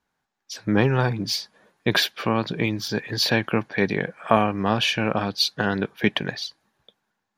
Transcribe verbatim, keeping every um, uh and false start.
The main lines explored in the encyclopedia are martial arts and fitness.